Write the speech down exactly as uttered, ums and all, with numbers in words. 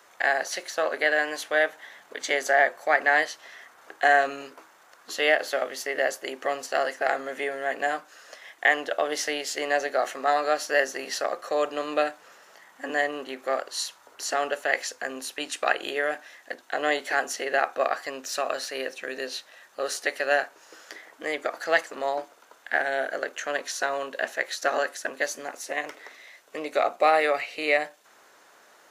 uh, six altogether in this wave, which is uh, quite nice. Um, so yeah, so obviously there's the bronze Dalek that I'm reviewing right now. And obviously, seeing as I got it from Argos, there's the sort of code number. And then you've got sound effects and speech by era. I know you can't see that, but I can sort of see it through this little sticker there. And then you've got collect them all. Uh, electronic sound F X Daleks, I'm guessing that's saying. Then you've got a bio here.